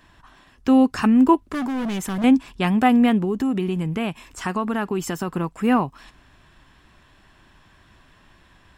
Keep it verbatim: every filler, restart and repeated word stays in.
또 감곡 부근에서는 양방면 모두 밀리는데 작업을 하고 있어서 그렇고요.